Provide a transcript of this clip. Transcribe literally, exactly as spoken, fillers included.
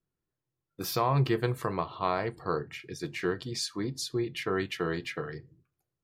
The song given from a high perch is a jerky sweet sweet churry churry churry.